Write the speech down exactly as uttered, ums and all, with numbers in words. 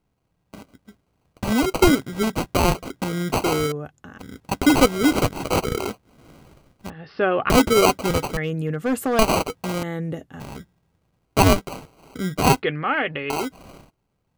I want to loop back into um, a piece of recent history. Uh, so I grew up Unitarian Universalist, and uh, back in my day,